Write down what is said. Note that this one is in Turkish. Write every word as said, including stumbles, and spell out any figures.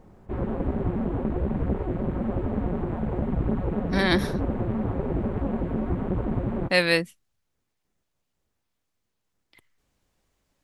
Hı, evet.